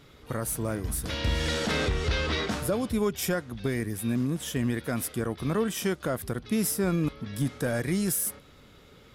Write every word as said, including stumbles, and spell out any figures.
прославился. Зовут его Чак Берри, знаменитейший американский рок-н-ролльщик, автор песен, гитарист.